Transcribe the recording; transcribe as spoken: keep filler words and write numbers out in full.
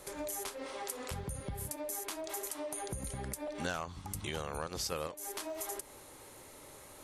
Now, you're going to run the setup.